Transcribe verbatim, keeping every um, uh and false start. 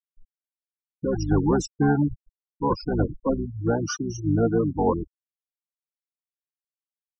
That's the western portion of Olive Branch's northern border.